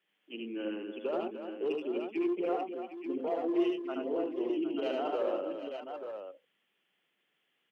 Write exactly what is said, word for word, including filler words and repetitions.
in uh, Sudan, also Ethiopia, Zimbabwe, and also in another, another